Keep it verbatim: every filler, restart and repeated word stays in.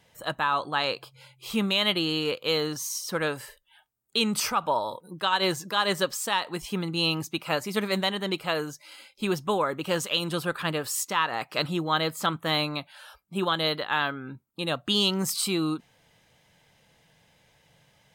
about like humanity is sort of in trouble. God is God is upset with human beings because he sort of invented them because he was bored, because angels were kind of static and he wanted something, he wanted, um, you know, beings to